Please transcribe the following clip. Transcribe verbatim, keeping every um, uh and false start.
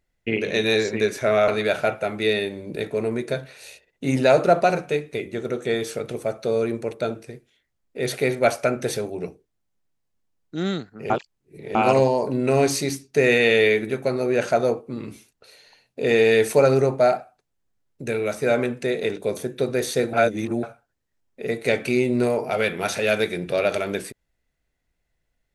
de, Y de- de sí, esa de viajar también económicas. Y la otra parte, que yo creo que es otro factor importante, es que es bastante seguro. mm, vale, Eh, eh, claro. No, no existe, yo cuando he viajado mm, eh, fuera de Europa, desgraciadamente el concepto de seguridad, eh, que aquí no, a ver, más allá de que en todas las grandes